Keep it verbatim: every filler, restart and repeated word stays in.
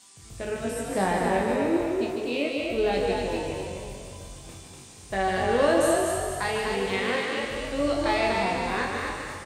Terus garam dikit, gula dikit. Terus airnya itu air hangat